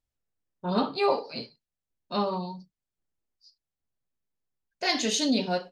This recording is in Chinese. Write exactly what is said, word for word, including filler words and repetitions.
啊，因为我嗯，但只是你和